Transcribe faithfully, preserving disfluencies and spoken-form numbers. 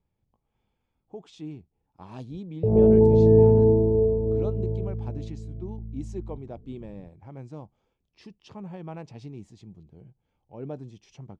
혹시 아, 이 밀면을 드시면은 그런 느낌을 받으실 수도 있을 겁니다. B맨 하면서 추천할 만한 자신이 있으신 분들 얼마든지 추천받